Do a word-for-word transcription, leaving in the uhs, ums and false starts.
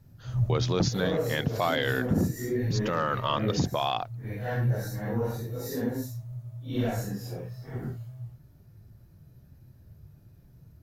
was listening and fired Stern on the spot.